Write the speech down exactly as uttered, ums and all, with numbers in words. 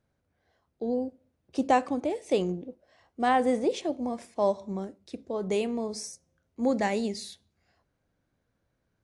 o que está acontecendo. Mas existe alguma forma que podemos mudar isso?